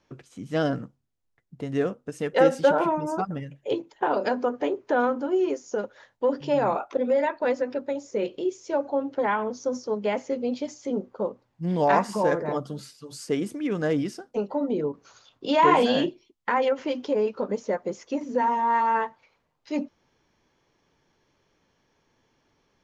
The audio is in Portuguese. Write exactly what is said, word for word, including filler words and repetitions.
Tô precisando, entendeu? Assim, eu tenho Eu esse tipo de tô, pensamento. então, eu tô tentando isso, porque, ó, Uhum. a primeira coisa que eu pensei, e se eu comprar um Samsung S vinte e cinco Nossa, é agora, quanto? Uns, uns seis mil, né? Isso? cinco mil? E Pois é. aí, aí eu fiquei, comecei a pesquisar,